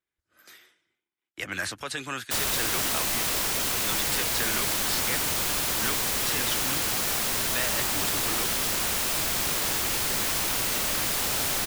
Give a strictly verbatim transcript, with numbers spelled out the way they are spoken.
Jamen altså, prøv at tænke på, når du skal til at betale luftafgift, når du skal til at betale luftskat, luft til at skyde. Hvad er kursen på luft?